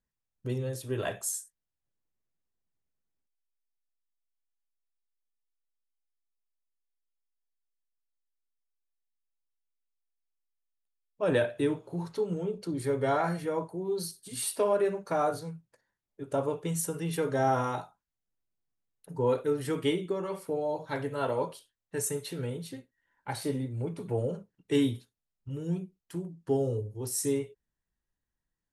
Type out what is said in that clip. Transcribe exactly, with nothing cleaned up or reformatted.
bem mais relax. Olha, eu curto muito jogar jogos de história, no caso. Eu tava pensando em jogar. Go- Eu joguei God of War Ragnarok recentemente. Achei ele muito bom. Ei, muito bom. Você